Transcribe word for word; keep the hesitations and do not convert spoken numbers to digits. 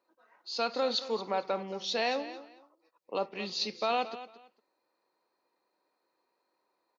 S'ha transformat en museu la principal atracció.